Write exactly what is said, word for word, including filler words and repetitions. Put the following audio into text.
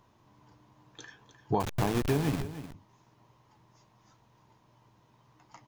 What are you doing?